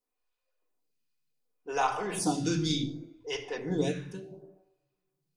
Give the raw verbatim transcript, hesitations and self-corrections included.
La rue Saint-Denis était muette.